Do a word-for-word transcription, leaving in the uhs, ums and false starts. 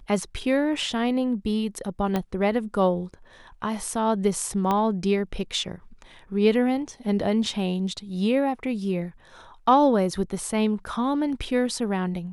As pure shining beads upon a thread of gold, I saw this small dear picture, reiterant and unchanged year after year, always with the same calm and pure surrounding.